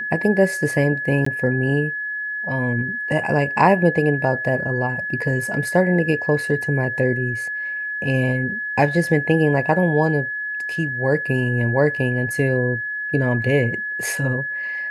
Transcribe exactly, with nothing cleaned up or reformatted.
I think that's the same thing for me. Um, that like I've been thinking about that a lot because I'm starting to get closer to my thirties, and I've just been thinking like I don't want to keep working and working until, you know, I'm dead. So